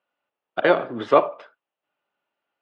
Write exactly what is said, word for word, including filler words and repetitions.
أيوه بالضبط.